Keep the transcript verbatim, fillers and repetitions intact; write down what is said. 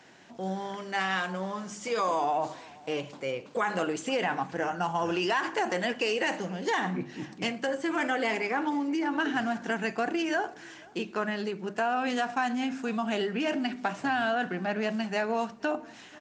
un anuncio este, cuando lo hiciéramos, pero nos obligaste a tener que ir a Tunuyán. Entonces, bueno, le agregamos un día más a nuestro recorrido y con el diputado Villafañe fuimos el viernes pasado, el primer viernes de agosto,